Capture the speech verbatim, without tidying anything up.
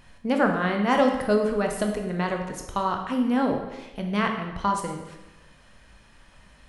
Never mind, that old cove who has something the matter with his paw, I know, and that I'm positive.